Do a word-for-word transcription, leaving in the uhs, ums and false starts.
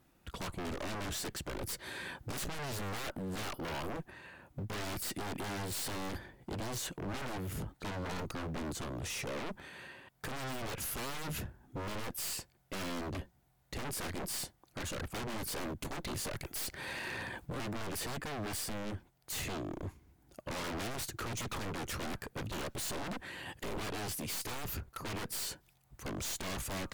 clocking at almost six minutes. This one is not that long, but it is uh, it is one of the longer ones on the show. Coming in at five minutes and ten seconds, or sorry, five minutes and twenty seconds. We're going to take a listen to our last Koji Kondo track of the episode, and that is the staff credits from Star Fox